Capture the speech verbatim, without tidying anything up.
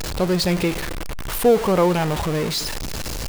Dat is denk ik voor corona nog geweest.